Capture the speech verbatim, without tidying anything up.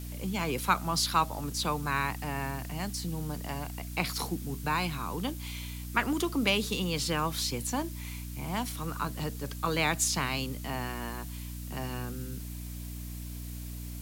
ja, je vakmanschap, om het zo maar uh, hè, te noemen, uh, echt goed moet bijhouden. Maar het moet ook een beetje in jezelf zitten. Hè, van het, het alert zijn, uh, um,